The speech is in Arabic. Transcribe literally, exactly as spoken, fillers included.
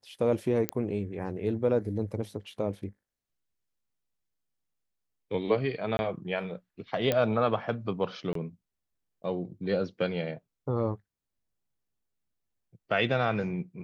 تشتغل فيها يكون ايه؟ يعني ايه البلد اللي انت نفسك تشتغل فيها؟ والله انا يعني الحقيقه ان انا بحب برشلونه، او ليه اسبانيا يعني. اه. بعيدا عن إن